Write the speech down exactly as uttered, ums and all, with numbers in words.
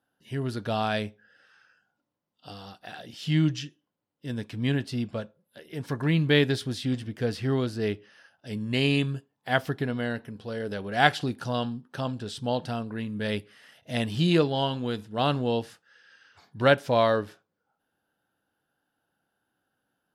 Here was a guy, uh, huge in the community, but and for Green Bay, this was huge because here was a a name African-American player that would actually come come to small-town Green Bay, and he, along with Ron Wolf, Brett Favre,